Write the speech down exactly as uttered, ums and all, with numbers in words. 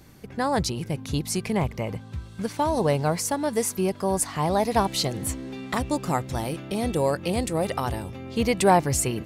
Technology that keeps you connected. The following are some of this vehicle's highlighted options: Apple CarPlay and or Android Auto, heated driver's seat,